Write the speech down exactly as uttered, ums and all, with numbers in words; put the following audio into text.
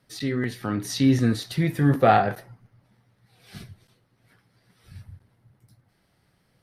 series from seasons two through five.